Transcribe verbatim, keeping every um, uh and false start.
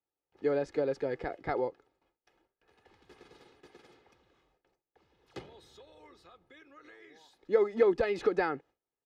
Yo, let's go, let's go. Cat, catwalk. All souls have been released. Yo, yo, Danny's got down.